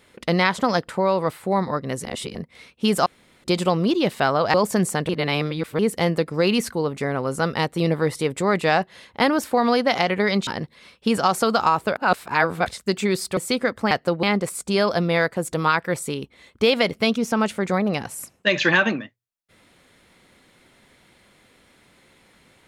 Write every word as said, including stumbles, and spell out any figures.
a national electoral reform organization. He's also a digital media fellow at Wilson Center and the Grady School of Journalism at the University of Georgia, and was formerly the editor-in-chief. He's also the author of The True Story, The Secret Plan, The Plan to Steal America's Democracy. David, thank you so much for joining us. Thanks for having me.